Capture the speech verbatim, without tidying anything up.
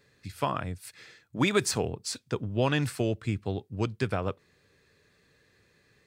Five, we were taught that one in four people would develop